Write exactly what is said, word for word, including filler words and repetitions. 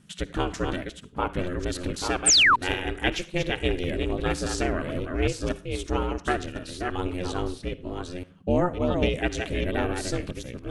To contradict popular misconception that an educated Indian will necessarily raise a strong prejudice among his own people, or will be educated out of sympathy